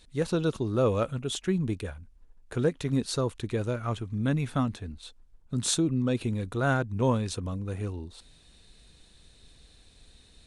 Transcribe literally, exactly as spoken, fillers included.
Yet a little lower, and a stream began, collecting itself together out of many fountains, and soon making a glad noise among the hills.